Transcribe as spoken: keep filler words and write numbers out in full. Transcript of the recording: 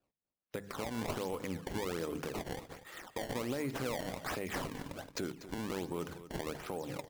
The Commodore Imperial Door, or a later adaptation to Inglewood, California.